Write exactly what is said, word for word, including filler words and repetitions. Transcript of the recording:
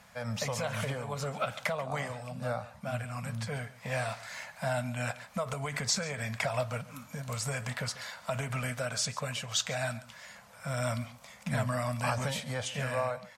Um, exactly, there was a, a colour wheel on the, yeah. mounted on it too, yeah. And uh, not that we could see it in colour, but it was there because I do believe that a sequential scan um, camera yeah. on there. I which, think, yes, you're yeah. right.